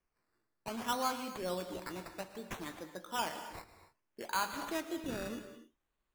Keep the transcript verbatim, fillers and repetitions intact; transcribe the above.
And how will you deal with the unexpected chance of the cards? The object of the game